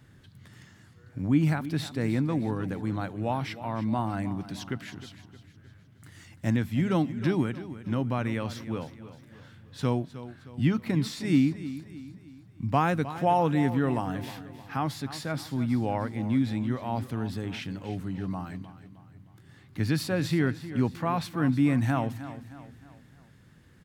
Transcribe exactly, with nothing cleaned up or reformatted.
We have to stay in the Word that we might wash our mind with the Scriptures. And if you don't do it, nobody else will. So you can see by the quality of your life how successful you are in using your authorization over your mind. Because it says here, you'll prosper and be in health